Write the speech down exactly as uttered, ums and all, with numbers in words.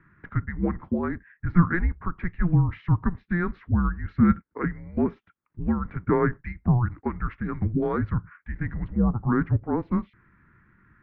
It could be one client. Is there any particular circumstance where you said, I must learn to dive deeper and understand the whys, or do you think it was more of a gradual process?